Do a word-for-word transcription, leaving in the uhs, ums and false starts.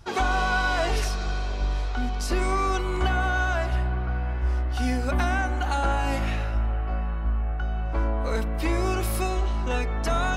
Rise tonight, you and I, we're beautiful like diamonds.